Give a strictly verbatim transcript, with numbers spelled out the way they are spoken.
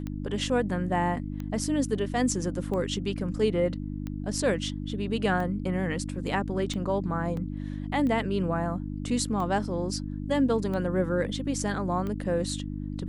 but assured them that, as soon as the defenses of the fort should be completed, a search should be begun in earnest for the Appalachian gold mine, and that meanwhile, two small vessels, then building on the river, should be sent along the coast to